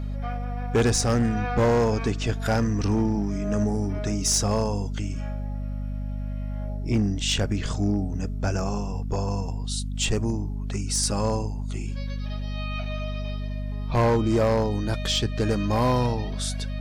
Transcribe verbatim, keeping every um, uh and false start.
برسان باده که غم روی نموده ای ساقی، این شبیخون بلا باز چه بوده ای ساقی. حالیا نقش دل ماست